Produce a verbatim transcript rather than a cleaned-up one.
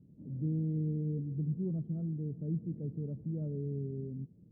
de, del Instituto Nacional de Estadística y Geografía de